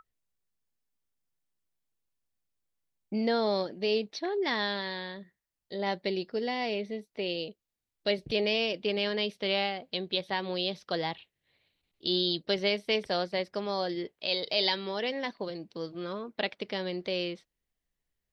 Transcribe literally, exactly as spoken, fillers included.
No, de hecho la, la película es este, pues tiene, tiene una historia, empieza muy escolar. Y pues es eso, o sea, es como el, el, el amor en la juventud, ¿no? Prácticamente es.